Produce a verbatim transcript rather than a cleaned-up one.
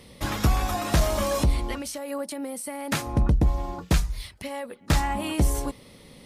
Let me show you what you're missing. Paradise.